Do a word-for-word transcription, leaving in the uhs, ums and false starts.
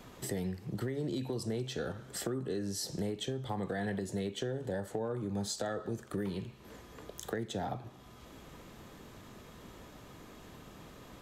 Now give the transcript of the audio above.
Thing. Green equals nature. Fruit is nature. Pomegranate is nature. Therefore, you must start with green. Great job.